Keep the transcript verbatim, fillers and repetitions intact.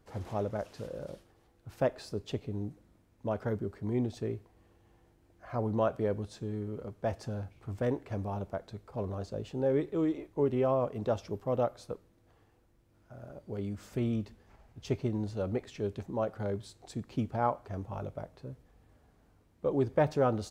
Campylobacter affects the chicken microbial community, how we might be able to uh, better prevent Campylobacter colonisation. There already are industrial products that, uh, where you feed the chickens a mixture of different microbes to keep out Campylobacter. But with better understanding